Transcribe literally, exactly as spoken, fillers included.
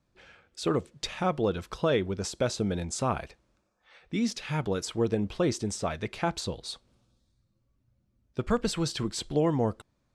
sort of tablet of clay with a specimen inside. These tablets were then placed inside the capsules. The purpose was to explore more